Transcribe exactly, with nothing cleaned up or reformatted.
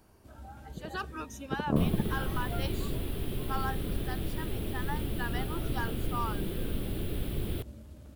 Això és aproximadament el mateix que la distància mitjana entre Venus i el Sol.